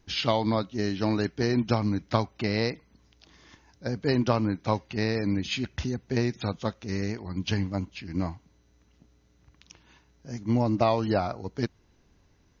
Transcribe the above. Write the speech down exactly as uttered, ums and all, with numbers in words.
sau nó chỉ dùng lấy bên trong người tàu kế bên trong người tàu kế người sĩ kia bên cho cho kế hoàn chỉnh hoàn chỉnh nó muốn đào ya 我被